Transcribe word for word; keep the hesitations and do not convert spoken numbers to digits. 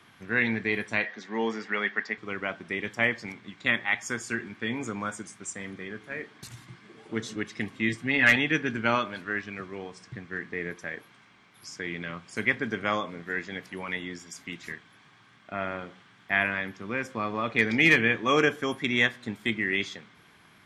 converting the data type, because rules is really particular about the data types, and you can't access certain things unless it's the same data type, which which confused me. And I needed the development version of rules to convert data type, just so you know. So get the development version if you want to use this feature. Uh, add an item to a list, blah, blah. Okay, the meat of it, load a fill P D F configuration.